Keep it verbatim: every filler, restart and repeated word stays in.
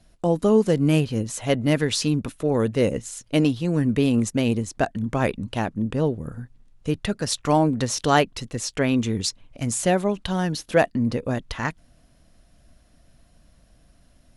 Although the natives had never seen before this any human beings made as Button-Bright and Captain Bill were, they took a strong dislike to the strangers and several times threatened to attack